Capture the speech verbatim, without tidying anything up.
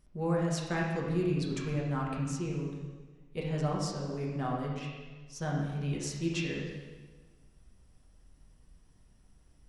War has frightful beauties which we have not concealed. It has also, we acknowledge, some hideous features.